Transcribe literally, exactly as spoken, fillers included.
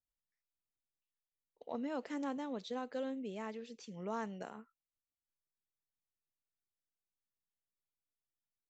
我没有看到，但我知道哥伦比亚就是挺乱的。